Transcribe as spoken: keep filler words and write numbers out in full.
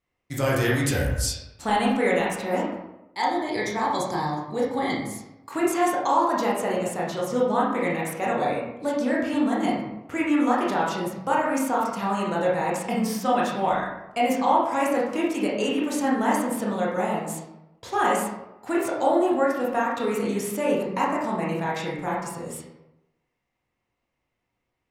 five-day returns. Planning for your next trip? Elevate your travel style with Quince. Quince has all the jet-setting essentials you'll want for your next getaway, like European linen, premium luggage options, buttery soft Italian leather bags, and so much more. And is all priced at fifty to eighty percent less than similar brands. Plus, Quince only works with factories that use safe and ethical manufacturing practices.